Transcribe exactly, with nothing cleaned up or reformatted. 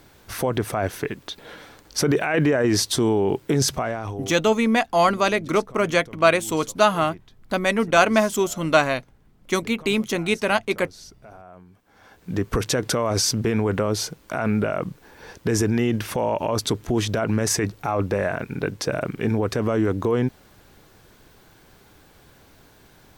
forty-five feet. So the idea is to inspire hope. ਜਦੋਂ ਵੀ ਮੈਂ ਆਉਣ ਵਾਲੇ ਗਰੁੱਪ ਪ੍ਰੋਜੈਕਟ ਬਾਰੇ ਸੋਚਦਾ ਹਾਂ ਤਾਂ ਮੈਨੂੰ ਡਰ ਮਹਿਸੂਸ ਹੁੰਦਾ ਹੈ ਕਿਉਂਕਿ ਟੀਮ ਚੰਗੀ ਤਰ੍ਹਾਂ ਇਕੱਠ The projector has been with us and uh, there's a need for us to push that message out there and that um, in whatever you're going